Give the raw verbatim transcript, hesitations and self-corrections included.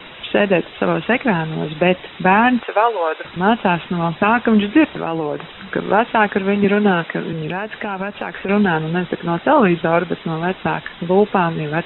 sēdēt savos ekrānos, bet bērns valodu mācās no tā, ka viņš dzird valodu, ka vecāki ar viņu runā, ka viņi redz, kā vecāks runā, nu nevis no televizora, bet no vecāka lūpām, ja